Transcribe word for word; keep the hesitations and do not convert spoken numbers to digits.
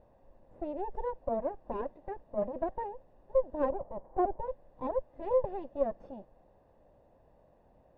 ସିରିଜର ପର ପାର୍ଟଟା ପଢ଼ିବା ପାଇଁ ମୁଁ ଭାରି ଏକ୍ସାଇଟେଡ୍ ଆଉ ଥ୍ରିଲ୍ଡ ହେଇକି ଅଛି।